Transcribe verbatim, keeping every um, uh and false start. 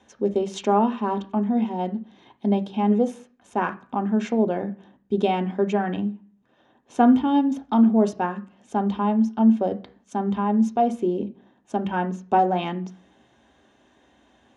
with a straw hat on her head and a canvas sack on her shoulder, began her journey. Sometimes on horseback, sometimes on foot, sometimes by sea, sometimes by land.